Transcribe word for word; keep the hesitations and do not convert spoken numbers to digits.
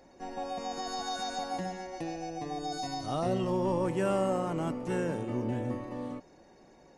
Τα λόγια να τέλουνε